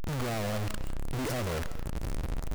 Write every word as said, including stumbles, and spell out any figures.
growling the other.